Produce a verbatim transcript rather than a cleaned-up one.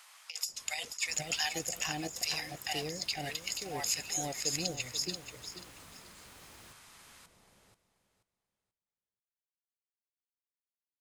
It spread through the planet, the planet fear, and obscured its more familiar features.